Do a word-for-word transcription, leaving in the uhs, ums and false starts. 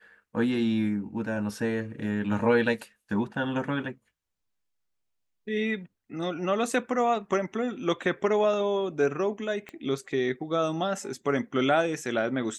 Oye, y puta, no sé, eh, los roguelike, ¿te gustan los roguelike? Y no, no los he probado. Por ejemplo, lo que he probado de roguelike, los que he jugado más, es por ejemplo el Hades. El Hades me